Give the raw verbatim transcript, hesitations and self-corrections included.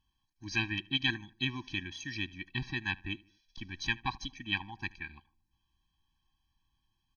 Vous avez également évoqué le sujet du F N A P qui me tient particulièrement à cœur.